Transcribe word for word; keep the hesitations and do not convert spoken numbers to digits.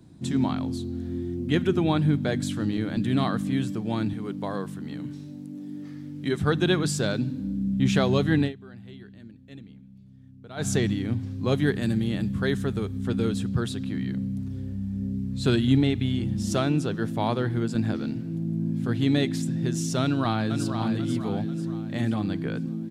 two miles. Give to the one who begs from you, and do not refuse the one who would borrow from you. You have heard that it was said, you shall love your neighbor and hate your enemy. But I say to you, love your enemy and pray for the for those who persecute you, so that you may be sons of your Father who is in heaven. For he makes his sun rise on the evil and on the good,